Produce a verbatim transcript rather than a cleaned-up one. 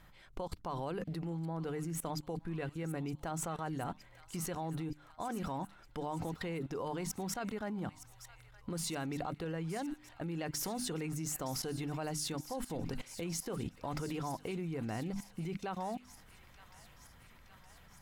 porte-parole du mouvement de résistance populaire yéménite Ansarallah, qui s'est rendu en Iran pour rencontrer de hauts responsables iraniens. M. Amir Abdollahian a mis l'accent sur l'existence d'une relation profonde et historique entre l'Iran et le Yémen, déclarant